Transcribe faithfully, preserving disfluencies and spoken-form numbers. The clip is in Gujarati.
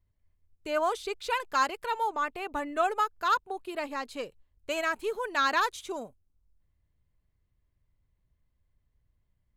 તેઓ શિક્ષણ કાર્યક્રમો માટે ભંડોળમાં કાપ મૂકી રહ્યા છે, તેનાથી હું નારાજ છું.